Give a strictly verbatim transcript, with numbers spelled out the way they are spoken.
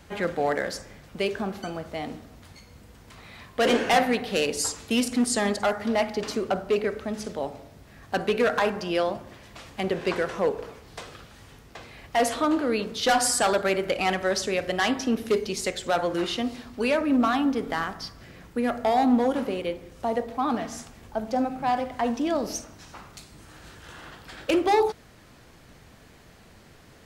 your borders. They come from within. But in every case, these concerns are connected to a bigger principle, a bigger ideal, and a bigger hope. As Hungary just celebrated the anniversary of the nineteen fifty-six revolution, we are reminded that we are all motivated by the promise of democratic ideals. In both